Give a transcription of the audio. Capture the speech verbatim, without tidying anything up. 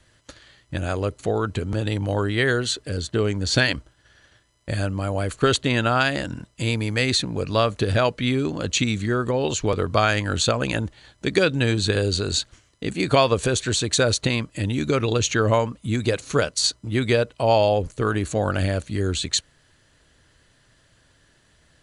And I look forward to many more years as doing the same. And my wife Christy and I and Amy Mason would love to help you achieve your goals, whether buying or selling. And the good news is, is if you call the Pfister Success Team and you go to list your home, you get Fritz. You get all thirty-four and a half years experience.